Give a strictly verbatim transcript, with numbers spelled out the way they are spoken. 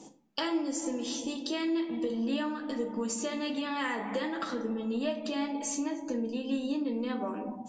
Ad nesmekti kan belli deg ussan-agi iɛeddan xedmen yakan snat n temliliyin-nniḍen.